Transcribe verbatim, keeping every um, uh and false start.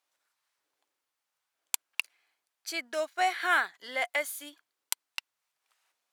Tsidoƒe hã le esi.